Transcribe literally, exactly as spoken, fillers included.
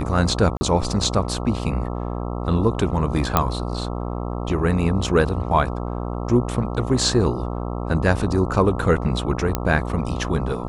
He glanced up as Austin stopped speaking and looked at one of these houses. Geraniums, red and white, drooped from every sill, and daffodil-colored curtains were draped back from each window.